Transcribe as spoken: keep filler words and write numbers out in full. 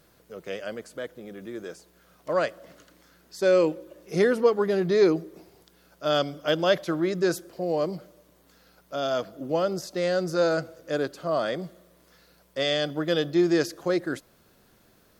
Okay, I'm expecting you to do this. All right, so here's what we're going to do. Um, I'd like to read this poem uh, one stanza at a time, and we're going to do this Quaker.